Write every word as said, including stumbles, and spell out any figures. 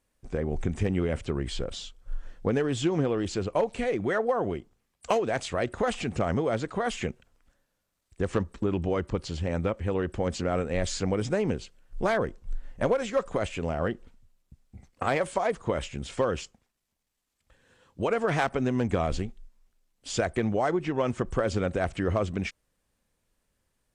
They will continue after recess. When they resume, Hillary says, okay, where were we? Oh, that's right, question time. Who has a question? Different little boy puts his hand up. Hillary points him out and asks him what his name is. Larry. And what is your question, Larry? I have five questions. First, whatever happened in Benghazi? Second, why would you run for president after your husband